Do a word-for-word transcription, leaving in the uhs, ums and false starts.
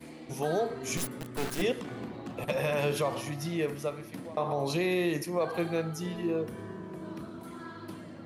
souvent, juste pour me dire, euh, genre je lui dis vous avez fait quoi à manger et tout, après il me dit euh,